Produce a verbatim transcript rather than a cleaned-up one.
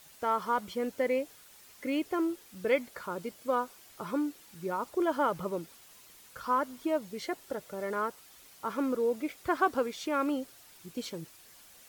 सप्ताहाभ्यन्तरे क्रीतं bread खादित्वा अहं व्याकुलः अभवम्। खाद्यविषप्रकरणात् अहं रोगिष्ठः भविष्यामि इति शङ्का।